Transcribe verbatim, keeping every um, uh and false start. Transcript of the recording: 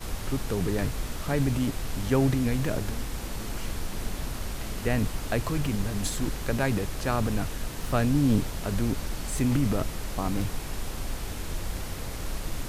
flute ꯇꯧꯕ ꯌꯥꯏ ꯍꯥꯏꯕꯗꯤ ꯌꯧꯔꯤꯉꯩꯗ ꯑꯗꯨꯝ ꯗꯦꯟ ꯑꯩꯈꯣꯏꯒꯤ ꯂꯟꯁꯁꯨ ꯀꯗꯥꯏꯗ ꯆꯥꯕꯅ ꯐꯅꯤ ꯑꯗꯨ ꯁꯤꯟꯕꯤꯕ ꯄꯥꯝꯃꯤ